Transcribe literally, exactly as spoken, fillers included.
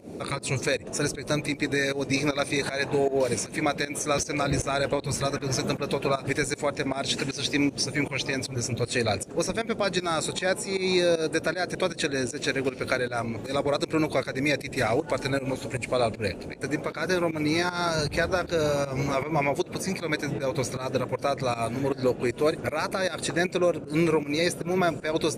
Dacă șoferi, să respectăm timpii de odihnă la fiecare două ore, să fim atenți la semnalizare pe autostradă, pentru că se întâmplă totul la viteze foarte mari și trebuie să știm, să fim conștienți unde sunt toți ceilalți. O să avem pe pagina asociației detaliate toate cele zece reguli pe care le-am elaborat împreună cu Academia T T A-uri, partenerul nostru principal al proiectului. Din păcate, în România, chiar dacă avem, am avut puțin kilometri de autostradă raportat la numărul de locuitori, rata accidentelor în România este mult mai pe autostradă